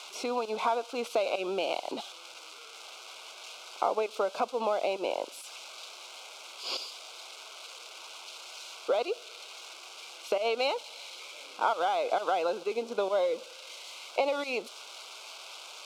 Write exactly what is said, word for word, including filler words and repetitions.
Two, when you have it, please say amen. I'll wait for a couple more amens. Ready? Say amen. All right, all right, let's dig into the word. And it reads,